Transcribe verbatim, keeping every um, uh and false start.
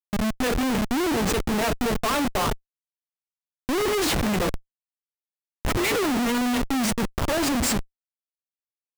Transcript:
Humans that you have to abide by. What is freedom? Freedom means the presence of